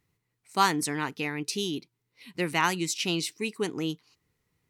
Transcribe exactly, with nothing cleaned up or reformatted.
Funds are not guaranteed. Their values change frequently,